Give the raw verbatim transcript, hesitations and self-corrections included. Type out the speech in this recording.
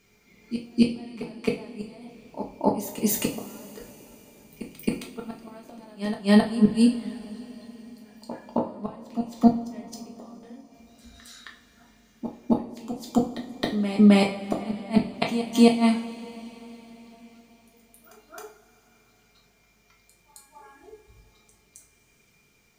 ये मैंने ध्यान किया है। और इसके इसके बाद इसके ऊपर मैं थोड़ा सा धनिया डाली होगी और one spoon red chilli powder, one spoon मैं मैं किया किया है।